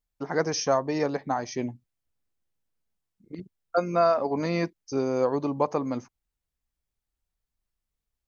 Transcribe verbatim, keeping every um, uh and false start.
الحاجات الشعبية اللي احنا عايشينها. مين غنى أغنية آه، عود البطل ملفوف؟